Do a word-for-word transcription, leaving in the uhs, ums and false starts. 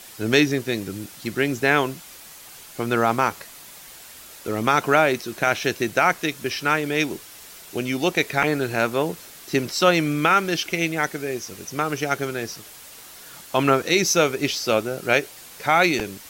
An amazing thing that he brings down from the Ramak. The Ramak writes, when you look at Cain and Hevel, timtsoi mamish Cain Yaakov Esav. It's mamish Yaakov and Esav. Omnam Esav ish sada, right? Cain